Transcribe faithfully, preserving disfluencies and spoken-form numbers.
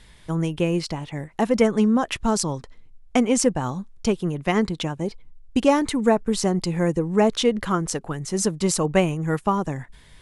only gazed at her, evidently much puzzled, and Isabel, taking advantage of it, began to represent to her the wretched consequences of disobeying her father.